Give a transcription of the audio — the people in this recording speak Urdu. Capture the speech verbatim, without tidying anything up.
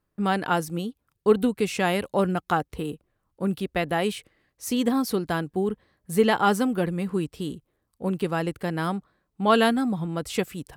سلیمان اعظمی اردو کے شاعر اور نقاد تھے ان کی پیدائش سیدھاں سلطانپور ضلع اعظم گڑھ میں ہوئی تھی ان کے والد کا نام مولانا محمد شفیع تھا۔